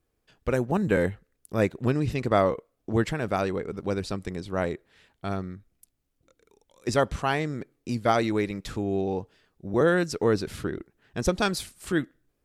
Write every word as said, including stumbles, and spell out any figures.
But I wonder, like, when we think about, we're trying to evaluate whether something is right, um, is our prime evaluating tool words or is it fruit? And sometimes fruit